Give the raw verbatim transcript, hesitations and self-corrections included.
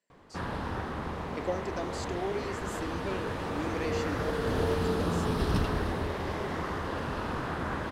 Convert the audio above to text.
According to them, story is the simple enumeration of words in a single